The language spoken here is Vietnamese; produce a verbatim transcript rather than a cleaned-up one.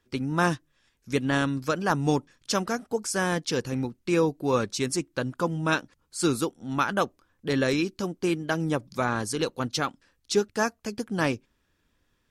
tính ma, Việt Nam vẫn là một trong các quốc gia trở thành mục tiêu của chiến dịch tấn công mạng sử dụng mã độc để lấy thông tin đăng nhập và dữ liệu quan trọng. Trước các thách thức này,